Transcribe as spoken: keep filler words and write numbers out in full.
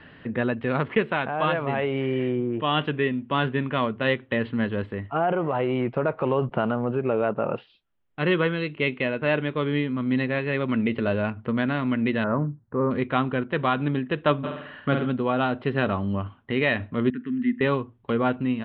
गलत जवाब के साथ अरे पांच दिन भाई पांच दिन पांच दिन का होता है एक टेस्ट मैच वैसे। अरे भाई थोड़ा क्लोज था ना, मुझे लगा था बस। अरे भाई मैं क्या कह रहा था यार, मेरे को अभी मम्मी ने कहा कि एक बार मंडी चला जा, तो मैं ना मंडी जा रहा हूँ, तो एक काम करते बाद में मिलते, तब मैं तुम्हें दोबारा अच्छे से हराऊंगा, ठीक है? अभी तो तुम जीते हो, कोई बात नहीं।